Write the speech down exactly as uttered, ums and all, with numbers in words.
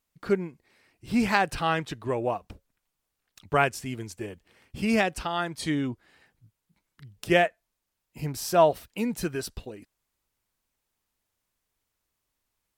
couldn't, he had time to grow up. Brad Stevens did. He had time to get himself into this place.